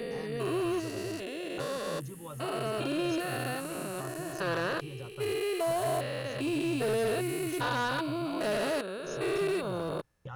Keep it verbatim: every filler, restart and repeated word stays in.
जाता है।